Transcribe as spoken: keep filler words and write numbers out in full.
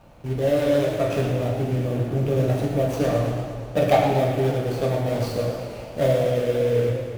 idee facendo un attimino il punto della situazione per capire anche io dove sono messo. Eh,